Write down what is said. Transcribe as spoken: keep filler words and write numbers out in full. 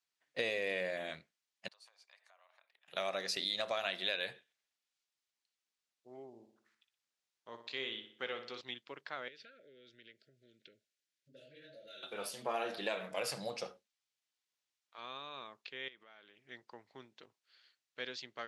Eh, entonces es caro Argentina, la verdad que sí. Y no pagan alquiler, ¿eh? Uh, ok, pero ¿dos mil por cabeza o dos mil en conjunto? Pero sin pagar alquiler, me parece mucho. Ah, ok, vale, en conjunto, pero sin pagar